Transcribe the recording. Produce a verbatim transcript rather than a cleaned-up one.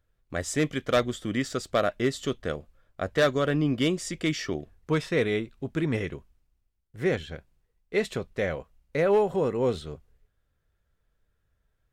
Mas sempre trago os turistas para este hotel. Até agora ninguém se queixou. Pois serei o primeiro. Veja, este hotel é horroroso.